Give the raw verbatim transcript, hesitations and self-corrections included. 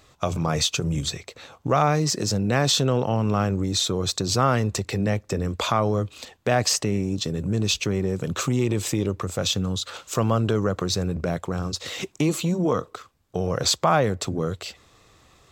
of Maestro Music. Rise is a national online resource designed to connect and empower backstage and administrative and creative theater professionals from underrepresented backgrounds. If you work or aspire to work